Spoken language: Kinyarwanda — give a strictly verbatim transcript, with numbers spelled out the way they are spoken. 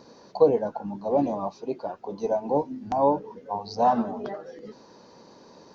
ukorera ku mugabane wa Afurika kugira ngo nawo bawuzamure